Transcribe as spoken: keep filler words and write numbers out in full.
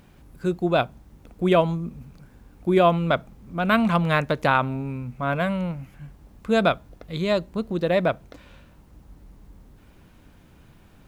คือกูแบบกูยอมกูยอมแบบมานั่งทำงานประจำมานั่งเพื่อแบบไอ้เหี้ยเพื่อกูจะได้แบบ